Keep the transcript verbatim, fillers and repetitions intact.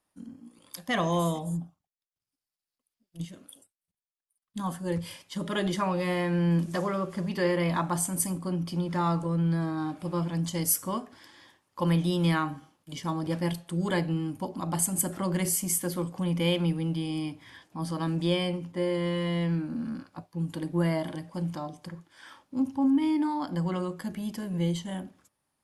Però, diciamo, no, figurati. Cioè, però diciamo che mh, da quello che ho capito era abbastanza in continuità con eh, Papa Francesco, come linea, diciamo, di apertura, un po' abbastanza progressista su alcuni temi, quindi, non so, l'ambiente, mh, appunto le guerre e quant'altro. Un po' meno, da quello che ho capito, invece.